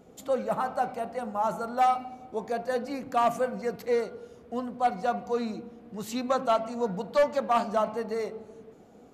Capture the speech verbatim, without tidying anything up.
तो यहाँ तक कहते हैं माज़अल्लाह, वो कहते हैं जी काफिर जो थे उन पर जब कोई मुसीबत आती वो बुतों के पास जाते थे,